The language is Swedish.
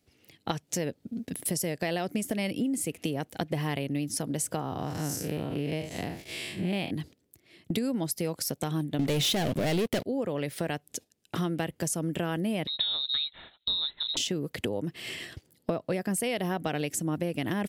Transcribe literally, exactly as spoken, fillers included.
att försöka, eller åtminstone en insikt i att, att det här är nu inte som det ska. Men du måste ju också ta hand om dig själv. Och jag är lite orolig för att han verkar som drar ner sjukdom. Och, och jag kan säga det här bara liksom av egen erfarenhet.